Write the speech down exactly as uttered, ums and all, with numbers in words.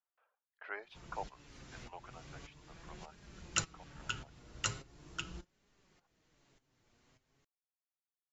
Creative Commons is an organization that provides copyright rights.